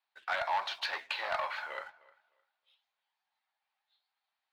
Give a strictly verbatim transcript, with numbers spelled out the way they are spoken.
I ought to take care of her.